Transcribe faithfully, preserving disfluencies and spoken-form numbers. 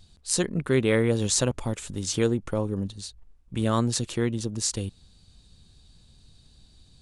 Certain great areas are set apart for these yearly pilgrimages, beyond the securities of the state.